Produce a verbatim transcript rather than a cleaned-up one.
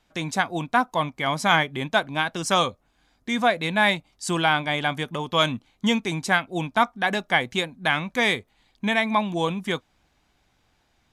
tình trạng ùn tắc còn kéo dài đến tận ngã tư Sở. Tuy vậy đến nay, dù là ngày làm việc đầu tuần, nhưng tình trạng ùn tắc đã được cải thiện đáng kể, nên anh mong muốn việc